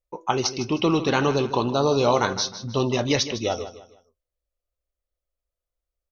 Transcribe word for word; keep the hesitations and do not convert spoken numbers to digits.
al Instituto Luterano del Condado de Orange, donde había estudiado.